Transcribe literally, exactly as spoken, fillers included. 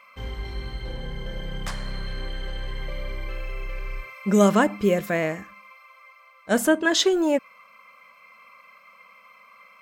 Глава первая. О соотношении